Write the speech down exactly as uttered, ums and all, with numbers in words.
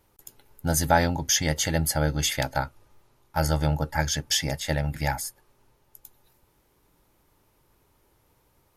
Nazywają go przyjacielem całego świata, a zowią go także przyjacielem gwiazd.